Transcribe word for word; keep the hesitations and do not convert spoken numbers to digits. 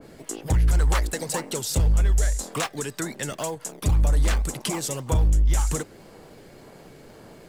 Hundred racks, they gon' take your soul. Hundred racks. Glock with a three and a O. Glock by the yacht, put the kids on the boat. Yacht. Put a